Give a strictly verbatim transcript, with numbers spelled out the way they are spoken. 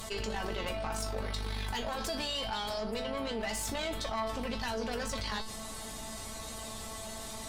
to have a direct passport. And also the uh, minimum investment of twenty thousand dollars it has